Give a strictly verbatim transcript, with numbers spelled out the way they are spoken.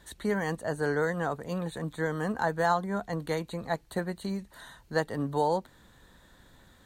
experience as a learner of English and German, I value engaging activities that involve